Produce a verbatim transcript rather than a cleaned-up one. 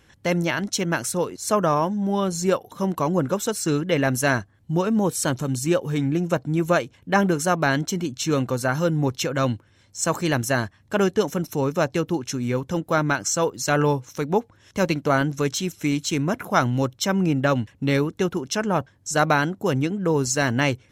tem nhãn trên mạng xã hội, sau đó mua rượu không có nguồn gốc xuất xứ để làm giả. Mỗi một sản phẩm rượu hình linh vật như vậy đang được rao bán trên thị trường có giá hơn một triệu đồng. Sau khi làm giả, các đối tượng phân phối và tiêu thụ chủ yếu thông qua mạng xã hội Zalo, Facebook. Theo tính toán, với chi phí chỉ mất khoảng một trăm nghìn đồng nếu tiêu thụ chót lọt, giá bán của những đồ giả này